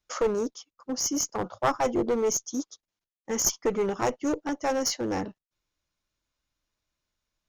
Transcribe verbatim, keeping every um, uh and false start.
téléphonique consiste en trois radios domestiques ainsi que d'une radio internationale.